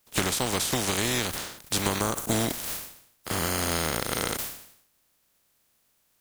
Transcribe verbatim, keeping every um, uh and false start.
que le sens va s'ouvrir du moment où euh,